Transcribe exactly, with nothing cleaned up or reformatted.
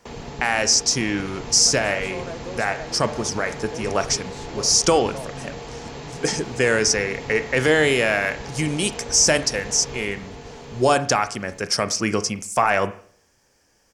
as to say that Trump was right, that the election was stolen from him. There is a, a, a very uh, unique sentence in one document that Trump's legal team filed